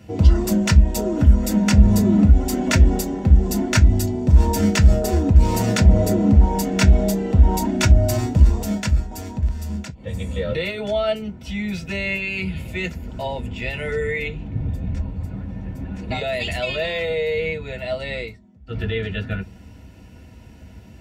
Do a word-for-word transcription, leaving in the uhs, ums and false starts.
Day one, Tuesday, fifth of January. We are in L A. We're in L A. So today we're just gonna